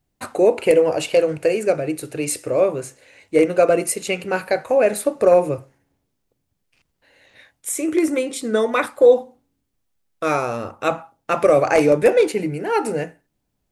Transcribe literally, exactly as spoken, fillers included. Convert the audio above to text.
marcou, porque eram, acho que eram três gabaritos ou três provas, e aí no gabarito você tinha que marcar qual era a sua prova. Simplesmente não marcou a, a, a prova. Aí, obviamente, eliminado, né?